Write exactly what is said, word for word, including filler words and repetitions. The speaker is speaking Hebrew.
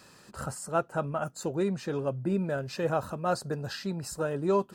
חסרת המעצורים של רבים מאנשי החמאס בנשים ישראליות